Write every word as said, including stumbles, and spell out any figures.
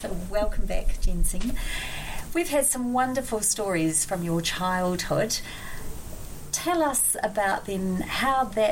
Welcome back, Jensing. We've had some wonderful stories from your childhood. Tell us about then how that